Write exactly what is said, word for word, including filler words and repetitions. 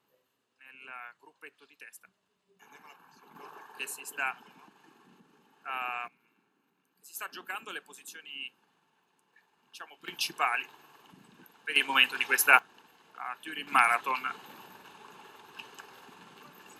nel gruppetto di testa che si sta, uh, che si sta giocando le posizioni, diciamo, principali per il momento di questa uh, Turin Marathon.